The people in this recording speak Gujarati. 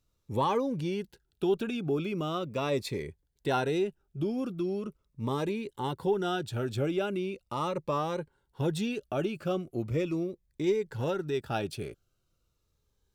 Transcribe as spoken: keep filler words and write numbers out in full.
વાળું ગીત, તોતડી બોલીમાં, ગાય છે, ત્યારે, દૂર દૂર, મારી, આંખોના, ઝળઝળિયાની, આરપાર, હજી, અડીખમ ઊભેલું, એ ઘર દેખાય છે.